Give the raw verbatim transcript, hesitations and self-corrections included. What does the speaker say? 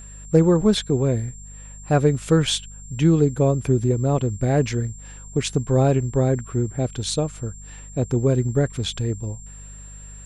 They were whisked away, having first duly gone through the amount of badgering which the bride and bridegroom have to suffer at the wedding breakfast table.